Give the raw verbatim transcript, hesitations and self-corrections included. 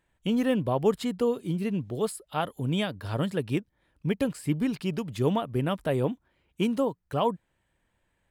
ᱤᱧᱨᱮᱱ ᱵᱟᱵᱩᱨᱪᱤ ᱫᱚ ᱤᱧᱨᱮᱱ ᱵᱚᱥ ᱟᱨ ᱩᱱᱤᱭᱟᱜ ᱜᱷᱟᱨᱚᱸᱡᱽ ᱞᱟᱹᱜᱤᱫ ᱢᱤᱫᱴᱟᱝ ᱥᱤᱵᱤᱞ ᱠᱤᱫᱩᱵ ᱡᱚᱢᱟᱜ ᱵᱮᱱᱟᱣ ᱛᱟᱭᱚᱢ ᱤᱧ ᱫᱚ ᱠᱞᱟᱣᱩᱰ